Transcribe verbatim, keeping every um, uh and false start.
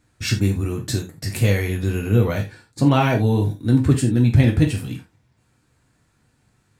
You should be able to to, to carry it, da, da, da, right? So I'm like, all right, well, let me put you, let me paint a picture for you.